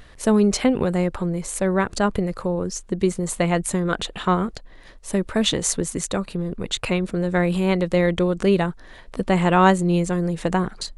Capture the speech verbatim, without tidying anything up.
So intent were they upon this, so wrapped up in the cause, the business they had so much at heart, so precious was this document which came from the very hand of their adored leader, that they had eyes and ears only for that.